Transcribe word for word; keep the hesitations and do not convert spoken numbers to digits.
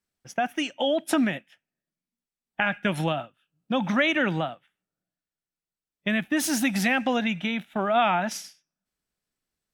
That's the ultimate act of love. No greater love. And if this is the example that he gave for us,